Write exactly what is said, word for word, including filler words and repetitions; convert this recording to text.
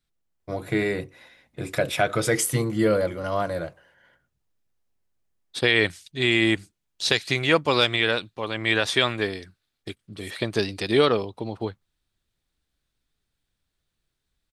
Como que el cachaco se extinguió de alguna manera. Sí, y se extinguió por la emigra- por la inmigración de, de, de gente del interior, ¿o cómo fue?